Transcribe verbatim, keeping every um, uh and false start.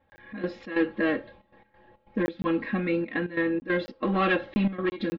has said that there's one coming, and then there's a lot of FEMA regions